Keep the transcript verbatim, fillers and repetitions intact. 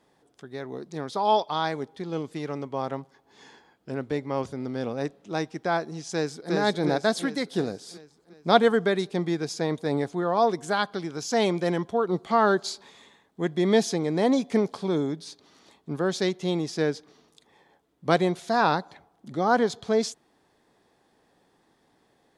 forget what, you know, it's all eye with two little feet on the bottom and a big mouth in the middle. It, like that, he says, imagine that. That's ridiculous. Not everybody can be the same thing. If we were all exactly the same, then important parts would be missing. And then he concludes, in verse eighteen, he says, but in fact, God has placed